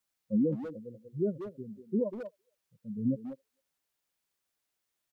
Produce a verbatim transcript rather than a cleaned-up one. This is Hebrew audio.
היום אתה תבוא לחזר, אתה תהיה בטוח, אתה באמת